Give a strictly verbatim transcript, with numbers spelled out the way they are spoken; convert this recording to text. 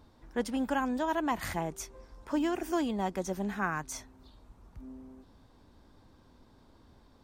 Rydw i'n gwrando ar y merched. Pwy yw'r ddwyna gyda fy nhad?